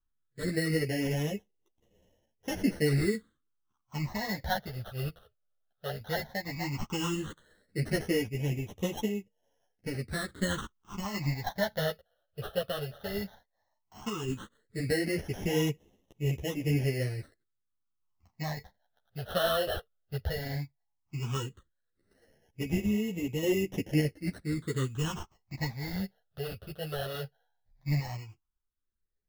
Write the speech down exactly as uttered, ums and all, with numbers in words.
Happy Fairy. I'm sorry I'm talking this week, but I just had to do the stories because they're this person, there's a podcast trying to step up, to step out in faith, courage, and boldness to say the important things in life. Like the cause, the pain, and the hurt. We give you the ability to connect each week with our guests because we, the people matter, you matter.